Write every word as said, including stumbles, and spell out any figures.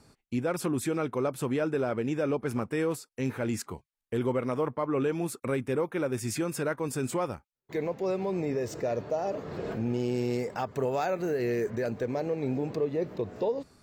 y dar solución al colapso vial de la avenida López Mateos, en Jalisco. El gobernador Pablo Lemus reiteró que la decisión será consensuada. Que no podemos ni descartar ni aprobar de, de antemano ningún proyecto. Todos